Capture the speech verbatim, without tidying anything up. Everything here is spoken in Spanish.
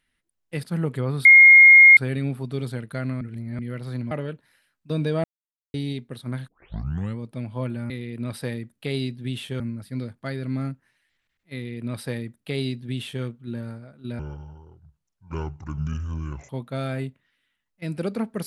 Esto es lo que va a suceder en un futuro cercano en el universo cinematográfico Marvel, donde van a ir personajes como el nuevo Tom Holland, eh, no sé, Kate Bishop haciendo de Spider-Man, eh, no sé, Kate Bishop, la, la, la aprendiz de Hawkeye, entre otros personajes